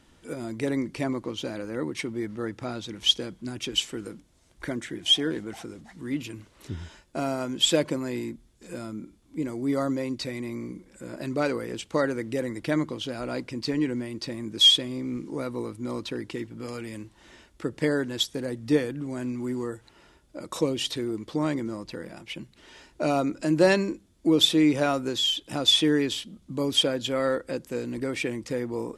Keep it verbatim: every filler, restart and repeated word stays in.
uh, getting chemicals out of there, which will be a very positive step, not just for the country of Syria, but for the region. Mm-hmm. Um, secondly, um, you know, we are maintaining, uh, and by the way, as part of the getting the chemicals out, I continue to maintain the same level of military capability and preparedness that I did when we were uh, close to employing a military option. Um, and then we'll see how this, how serious both sides are at the negotiating table